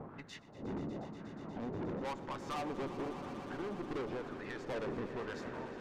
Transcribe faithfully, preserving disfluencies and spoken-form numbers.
Ao nosso passado, foi um grande projeto de restauração florestal.